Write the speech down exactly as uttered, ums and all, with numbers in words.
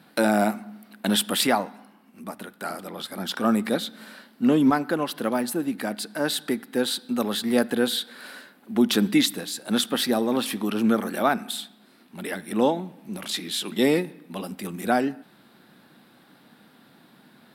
En especial, va tractar de les grans cròniques, no hi manquen els treballs dedicats a aspectes de les lletres vuitcentistes, en especial de les figures més rellevants. Marià Aguiló, Narcís Oller, Valentí Almirall.